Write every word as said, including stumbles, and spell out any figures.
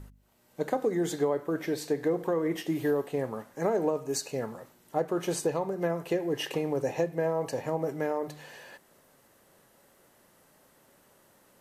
A couple years ago I purchased a GoPro H D Hero camera, and I love this camera. I purchased the helmet mount kit, which came with a head mount, a helmet mount,